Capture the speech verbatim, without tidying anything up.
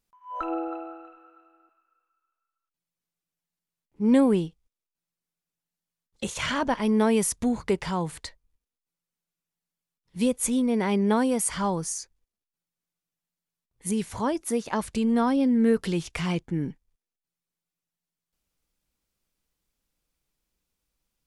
Nui. Ich habe ein neues Buch gekauft. Wir ziehen in ein neues Haus. Sie freut sich auf die neuen Möglichkeiten.